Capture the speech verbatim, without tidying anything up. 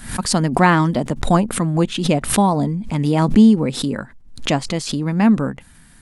Marks on the ground at the point from which he had fallen and the L B were here, just as he remembered.